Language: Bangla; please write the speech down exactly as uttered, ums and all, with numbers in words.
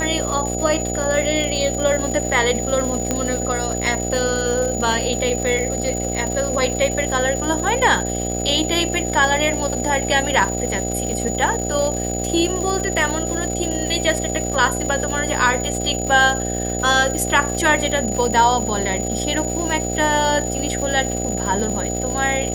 এই অফ হোয়াইট কালারের ইয়েগুলোর মধ্যে প্যালেটগুলোর মধ্যে মনে করো অ্যাপেল বা এই টাইপের যে অ্যাপেল হোয়াইট টাইপের কালারগুলো হয় না, এই টাইপের কালারের মধ্যে আর কি আমি রাখতে চাচ্ছি কিছুটা। তো থিম বলতে তেমন কোনো থিম নেই, জাস্ট একটা ক্লাসে বা তোমার যে আর্টিস্টিক বা স্ট্রাকচার যেটা দেওয়া বলে আর কি, সেরকম একটা জিনিস হলে আর কি খুব ভালো হয়। তোমার